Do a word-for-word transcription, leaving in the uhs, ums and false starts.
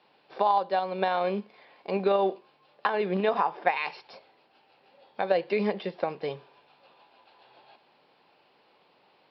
fall down the mountain and go, I don't even know how fast. Maybe like three hundred something.